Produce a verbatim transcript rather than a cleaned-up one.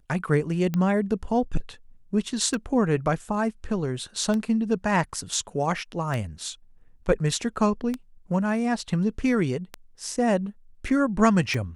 I greatly admired the pulpit, which is supported by five pillars sunk into the backs of squashed lions. But Mister Copley, when I asked him the period, said pure Brummagem.